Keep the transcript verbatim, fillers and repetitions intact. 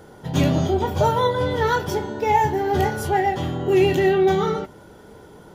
You will fall in love together, that's where we belong.